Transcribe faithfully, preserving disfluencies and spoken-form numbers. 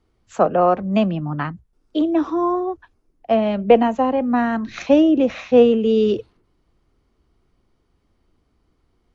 سالار نمیمونن. اینها به نظر من خیلی خیلی